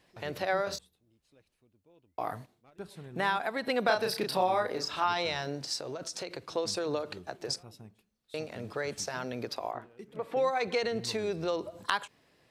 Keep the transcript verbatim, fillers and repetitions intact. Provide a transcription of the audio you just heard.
Pantheris. Now, everything about this guitar is high-end, so let's take a closer look at this and great sounding guitar. Before I get into the actual